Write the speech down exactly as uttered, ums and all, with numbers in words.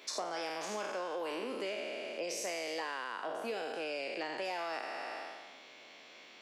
cuando hayamos muerto o enlute, es la opción que plantea